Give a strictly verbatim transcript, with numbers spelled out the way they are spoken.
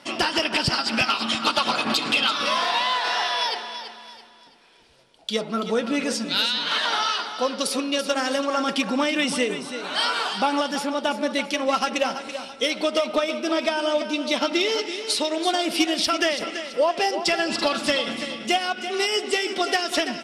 তাদের কাছে আসবে না। কথা বলেন ঠিক কিনা? কি আপনারা ভয় পেয়ে গেছেন? কোন তো সুন্নিয়তের আলেম ওলামা কি ঘুমাই রয়েছে? বাংলাদেশের মধ্যে আপনি দেখেন ওয়াহাবিরা এই কত কয়েকদিন আগে আলাউদ্দিন জিহাদি সরমনাই ফিরের সাথে ওপেন চ্যালেঞ্জ করছে যে আপনি যেই পদে আছেন